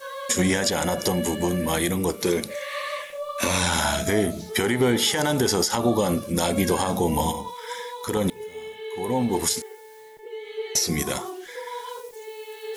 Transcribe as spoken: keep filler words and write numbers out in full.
주의하지 않았던 부분, 막 이런 것들, 아, 그 별의별 희한한 데서 사고가 나기도 하고, 뭐, 그러니까, 그런 부분, 있습니다.